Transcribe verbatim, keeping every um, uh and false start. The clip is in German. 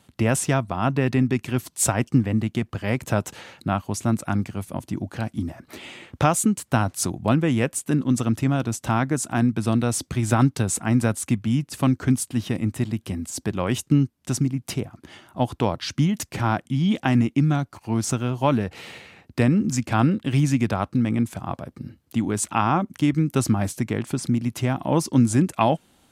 der es ja war, der den Begriff Zeitenwende geprägt hat nach Russlands Angriff auf die Ukraine. Passend dazu wollen wir jetzt in unserem Thema des Tages ein besonders brisantes Einsatzgebiet von künstlicher Intelligenz beleuchten, das Militär. Auch dort spielt K I eine immer größere Rolle. Denn sie kann riesige Datenmengen verarbeiten. Die U S A geben das meiste Geld fürs Militär aus und sind auch